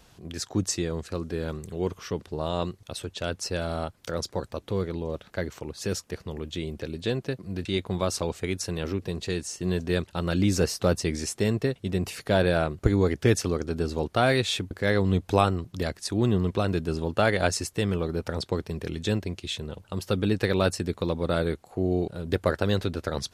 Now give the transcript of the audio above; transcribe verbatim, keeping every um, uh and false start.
discuție, un fel de workshop la Asociația Transportatorilor care folosesc tehnologii inteligente. Deci ei cumva s-au oferit să ne ajute în ce ține de analiza situației existente, identificarea priorităților de dezvoltare și crearea unui plan de acțiuni, unui plan de dezvoltare a sistemelor de transport inteligent în Chișinău. Am stabilit relații de colaborare cu Departamentul de Transport